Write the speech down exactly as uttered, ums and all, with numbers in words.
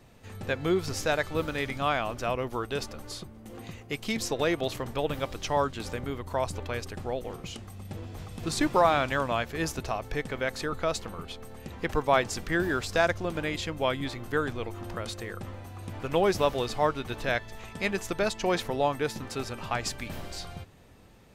that moves the static eliminating ions out over a distance. It keeps the labels from building up a charge as they move across the plastic rollers. The Super Ion Air Knife is the top pick of Xair customers. It provides superior static elimination while using very little compressed air. The noise level is hard to detect, and it's the best choice for long distances and high speeds.